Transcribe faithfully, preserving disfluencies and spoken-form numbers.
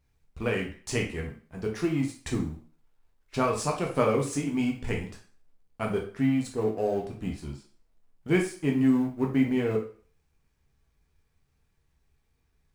Plague take him, and the trees too. Shall such a fellow see me paint, and the trees go all to pieces? This in you would be mere